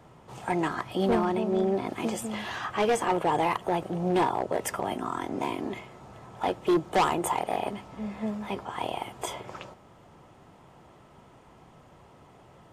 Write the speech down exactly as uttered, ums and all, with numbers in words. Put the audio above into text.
or not, you know mm-hmm. what I mean? And I just, mm-hmm. I guess I would rather, like, know what's going on than, like, be blindsided, mm-hmm. like, by it.